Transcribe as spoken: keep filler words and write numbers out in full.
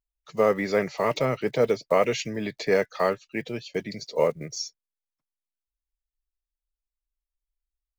war wie sein Vater Ritter des badischen Militär-Karl-Friedrich-Verdienstordens.